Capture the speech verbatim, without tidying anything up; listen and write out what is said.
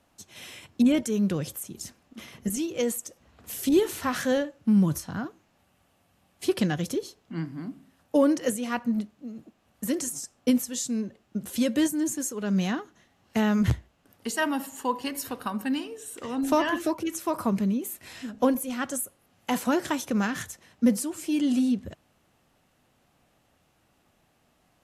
ihr Ding durchzieht. Sie ist vierfache Mutter. Vier Kinder, richtig? Mhm. Und sie hatten, sind es inzwischen vier Businesses oder mehr? Ähm, ich sage mal, four kids, four companies. Und four, ja. four kids, four companies. Und sie hat es erfolgreich gemacht mit so viel Liebe.